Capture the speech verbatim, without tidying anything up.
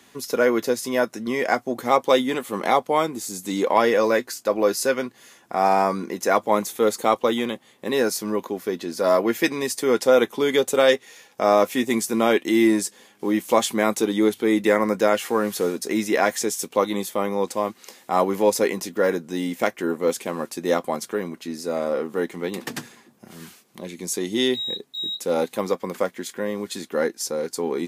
Today we're testing out the new Apple CarPlay unit from Alpine. This is the I L X double oh seven. Um, it's Alpine's first CarPlay unit, and it has some real cool features. Uh, we're fitting this to a Toyota Kluger today. Uh, a few things to note is we flush mounted a U S B down on the dash for him, so it's easy access to plug in his phone all the time. Uh, we've also integrated the factory reverse camera to the Alpine screen, which is uh, very convenient. Um, as you can see here, it, it uh, comes up on the factory screen, which is great. So it's all